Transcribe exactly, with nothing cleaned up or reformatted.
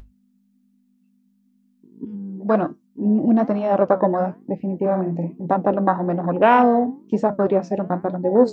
Mm, Bueno, una tenida de ropa cómoda, definitivamente. Un pantalón más o menos holgado, quizás podría ser un pantalón de buzo